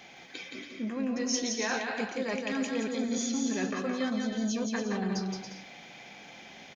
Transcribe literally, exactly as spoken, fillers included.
Bundesliga était la quinzième édition de la première division allemande.